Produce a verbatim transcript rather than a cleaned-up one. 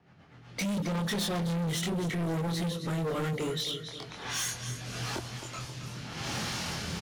The boxes are then distributed overseas by volunteers.